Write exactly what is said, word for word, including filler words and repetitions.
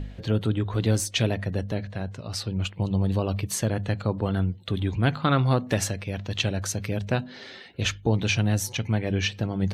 Tudjuk, hogy az cselekedetek, tehát az, hogy most mondom, hogy valakit szeretek, abból nem tudjuk meg, hanem ha teszek érte, cselekszek érte, és pontosan ez, csak megerősítem, amit